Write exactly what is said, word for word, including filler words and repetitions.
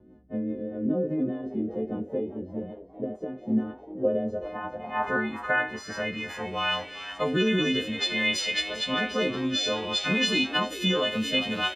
And nosy nasty taking faith is it. That's actually not what ends up happening. After you've practiced this idea for a while, a really, really different experience takes place. When I play Green Solo, usually I don't feel like I'm thinking about